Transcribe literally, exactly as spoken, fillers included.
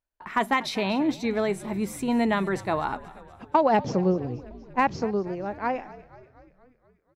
Has that changed? Do you really, have you seen the numbers go up? Oh, absolutely. Absolutely. Like I,